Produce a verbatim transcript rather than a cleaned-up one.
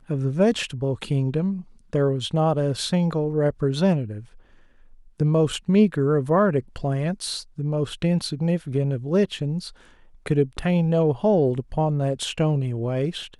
Of the vegetable kingdom, there was not a single representative. The most meager of Arctic plants, the most insignificant of lichens, could obtain no hold upon that stony waste.